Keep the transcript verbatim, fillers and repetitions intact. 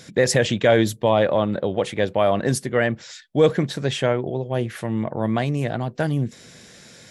That's how she goes by on, or what she goes by on Instagram. Welcome to the show all the way from Romania. And I don't even